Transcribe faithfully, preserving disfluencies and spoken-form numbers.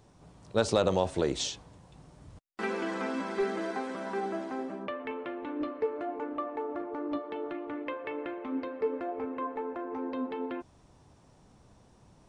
Let's let him off leash.